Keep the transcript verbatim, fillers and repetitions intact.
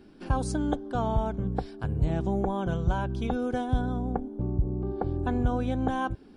House in the garden, I never wanna lock you down. I know you're not